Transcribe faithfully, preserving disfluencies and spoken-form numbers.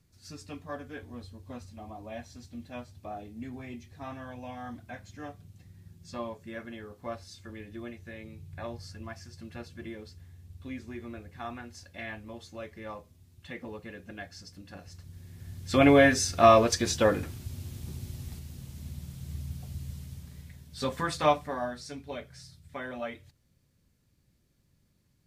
system part of it was requested on my last system test by New Age Counter Alarm Extra. So if you have any requests for me to do anything else in my system test videos, please leave them in the comments, and most likely I'll take a look at it the next system test. So anyways, uh, let's get started. So first off, for our simplex firelight,